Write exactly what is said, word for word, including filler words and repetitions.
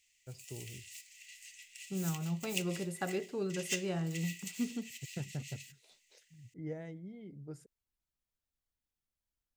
das torres? Não, não conhe vou querer saber tudo dessa viagem. E aí você